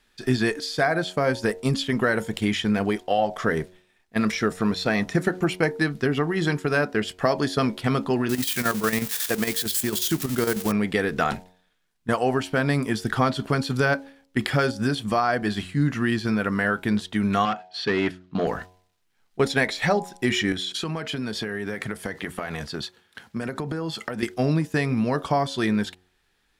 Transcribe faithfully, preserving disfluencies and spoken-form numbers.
is it satisfies the instant gratification that we all crave. And I'm sure from a scientific perspective, there's a reason for that. There's probably some chemical released in our brain that makes us feel super good when we get it done. Now, overspending is the consequence of that, because this vibe is a huge reason that Americans do not save more. What's next? Health issues. So much in this area that could affect your finances. Medical bills are the only thing more costly in this.